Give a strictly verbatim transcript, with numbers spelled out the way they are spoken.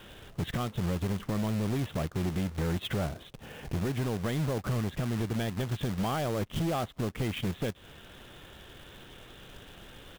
Wisconsin residents were among the least likely to be very stressed. The original rainbow cone is coming to the Magnificent Mile. A kiosk location is set